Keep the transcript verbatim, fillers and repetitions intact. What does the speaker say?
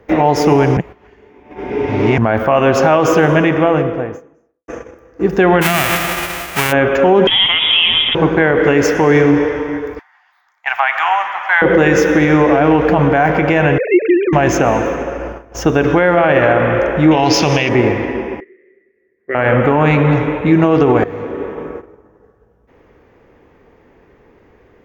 also in me. In my Father's house there are many dwelling places. If there were not, would I have told you to prepare a place for you? And if I go and prepare a place for you, I will come back again and myself, so that where I am, you also may be. Where I am going, you know the way.